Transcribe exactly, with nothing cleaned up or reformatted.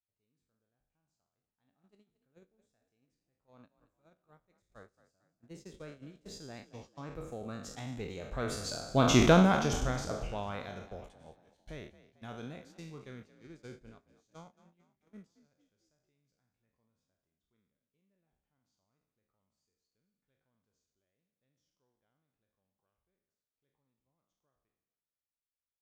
settings from the left-hand side, and underneath global settings, click on preferred graphics processor. This is where you need to select your high-performance NVIDIA processor. Once you've done that, just press apply at the bottom of this page. Now the next thing we're going to do is open up the start menu, go in search for settings, and click on the settings window. In the left-hand side, click on system, click on display, then scroll down and click on graphics, click on advanced graphics.